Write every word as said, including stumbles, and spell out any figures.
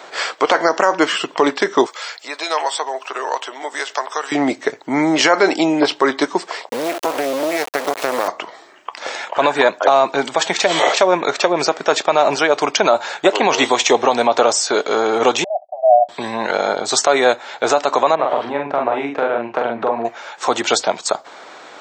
Bo tak naprawdę wśród polityków jedyną osobą, którą o tym mówi, jest pan Korwin-Mikke. Żaden inny z polityków nie podejmuje tego tematu. Panowie, a właśnie chciałem, chciałem, chciałem zapytać pana Andrzeja Turczyna, jakie możliwości obrony ma teraz rodzina? Zostaje zaatakowana, napadnięta, na jej teren, teren domu wchodzi przestępca.